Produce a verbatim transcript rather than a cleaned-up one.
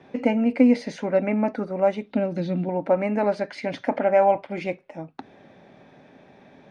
Tècnica i assessorament metodològic per al desenvolupament de les accions que preveu el projecte.